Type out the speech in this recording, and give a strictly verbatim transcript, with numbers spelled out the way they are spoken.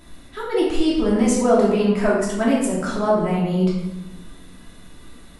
How many people in this world are being coaxed when it's a club they need?